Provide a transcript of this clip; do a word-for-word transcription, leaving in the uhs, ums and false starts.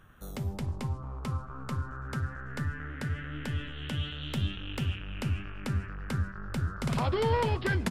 波動拳